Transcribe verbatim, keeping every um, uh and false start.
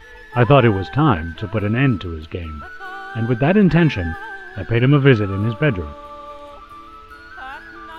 I thought it was time to put an end to his game, and with that intention, I paid him a visit in his bedroom.